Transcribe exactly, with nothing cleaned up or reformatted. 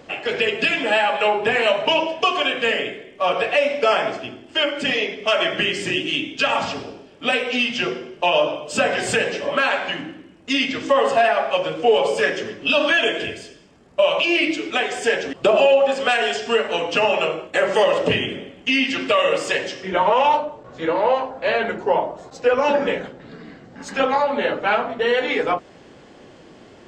Because they didn't have no damn book. Book of the Dead. Uh, the eighth dynasty, fifteen hundred B C E. Joshua, late Egypt, uh, second century. Matthew, Egypt, first half of the fourth century. Leviticus, uh, Egypt, late century. The oldest manuscript of Jonah and First Peter, Egypt, third century. See the arm, see the arm, and the cross. Still on there. Still on there, family. There it is.